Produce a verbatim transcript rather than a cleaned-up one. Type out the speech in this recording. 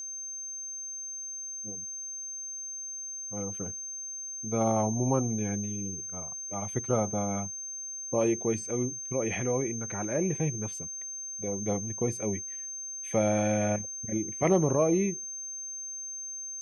ايوه فاهم. ده عموما يعني آه، على فكرة ده رأي كويس قوي، رأي حلو قوي انك على الأقل فاهم نفسك. ده ده كويس قوي. ف... فانا من رأيي